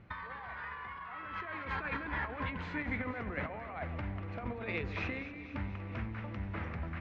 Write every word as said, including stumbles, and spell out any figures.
See if you can remember it, all right. Tell me what it is. She